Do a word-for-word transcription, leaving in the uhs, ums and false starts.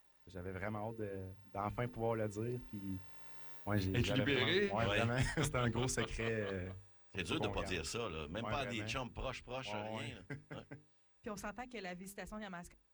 J'avais vraiment hâte de, d'enfin pouvoir le dire. Puis, ouais, j'ai, Et j'avais libéré? Vraiment, ouais, ouais. Vraiment, c'était un gros secret. Euh, c'est dur de ne pas dire ça, là. Même ouais, pas à des chums proches, proches, ouais, rien. Ouais. Puis on s'entend que la visitation Yamaska,